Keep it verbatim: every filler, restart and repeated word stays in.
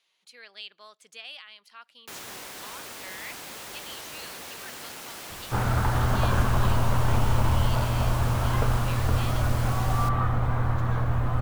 To Relatable. Today I am talking to author Kimmy Zhu. He wrote a book called